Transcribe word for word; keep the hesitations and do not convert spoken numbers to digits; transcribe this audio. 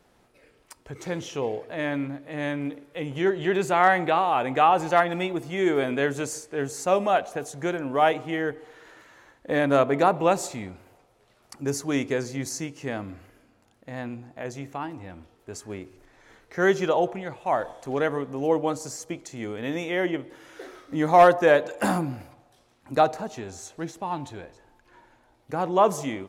potential, and and, and you're you're desiring God, and God's desiring to meet with you, and there's just there's so much that's good and right here, and uh, but God bless you this week as you seek Him and as you find Him this week. Encourage you to open your heart to whatever the Lord wants to speak to you. In any area of your heart that God touches, respond to it. God loves you.